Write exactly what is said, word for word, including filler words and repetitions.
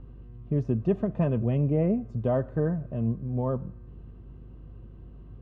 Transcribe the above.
Here's a different kind of wenge. It's darker and more